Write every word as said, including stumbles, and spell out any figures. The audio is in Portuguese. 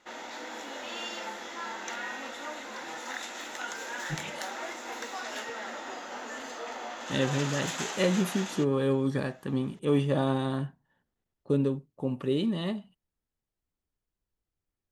É verdade. É difícil, eu já também, eu já, quando eu comprei, né?